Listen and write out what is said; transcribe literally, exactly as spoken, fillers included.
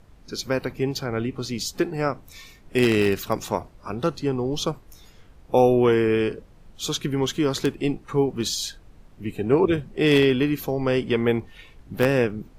Altså hvad der kendetegner lige præcis den her, øh, frem for andre diagnoser. Og øh, så skal vi måske også lidt ind på, hvis vi kan nå det, øh, lidt i form af, jamen, hvad,